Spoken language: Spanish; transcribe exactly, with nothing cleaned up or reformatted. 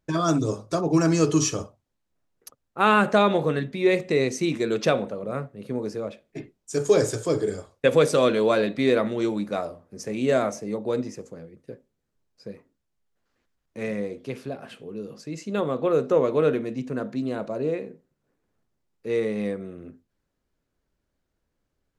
Grabando, estamos con un amigo tuyo. Ah, estábamos con el pibe este, sí, que lo echamos, ¿te acordás? Le dijimos que se vaya. Se fue, se fue, creo. Se fue solo igual, el pibe era muy ubicado. Enseguida se dio cuenta y se fue, ¿viste? Sí. Eh, qué flash, boludo. Sí, sí, no, me acuerdo de todo. Me acuerdo que le metiste una piña a la pared. Eh,